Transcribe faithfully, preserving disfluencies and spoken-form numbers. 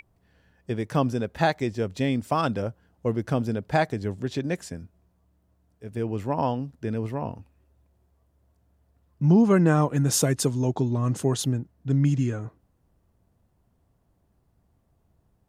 if it comes in a package of Jane Fonda or if it comes in a package of Richard Nixon. If it was wrong, then it was wrong. Move are now in the sights of local law enforcement, the media,